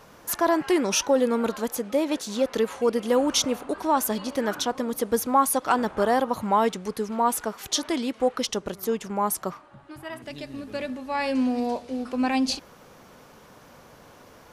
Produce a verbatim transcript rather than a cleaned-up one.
З карантину у школі номер двадцять дев'ять є три входи для учнів. У класах діти навчатимуться без масок, а на перервах мають бути в масках. Вчителі поки що працюють в масках. Ну, зараз, так як ми перебуваємо у помаранчевій